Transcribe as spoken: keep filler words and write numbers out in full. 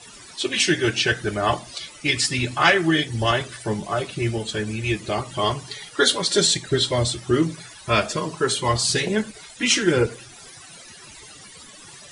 So be sure to go check them out. It's the iRig mic from I K multimedia dot com. Chris Voss tested, Chris Voss approved. Uh, tell him Chris Voss sent you. Be sure to